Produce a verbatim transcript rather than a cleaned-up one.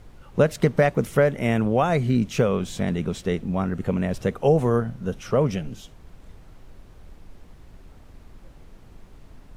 Let's get back with Fred and why he chose San Diego State and wanted to become an Aztec over the Trojans.